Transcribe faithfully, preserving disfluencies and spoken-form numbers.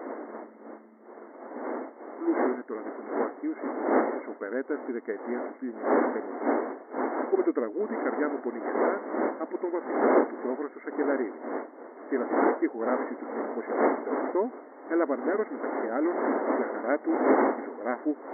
Πλούσιο είναι το ραδιοφωνικό αρχείο συγκεκριμένης οπερέτας στη δεκαετία του χίλια εννιακόσια πενήντα. Ακούμε το τραγούδι «Καρδιά μου πονεί γερά» από τον βαθμισμό του Θεόφραστο Σακελαρίδη. Στην αθηναϊκή ηχογράφηση του χίλια εννιακόσια πενήντα οκτώ έλαβαν μέρος μεταξύ άλλων η αγαρά του, του ζωγράφου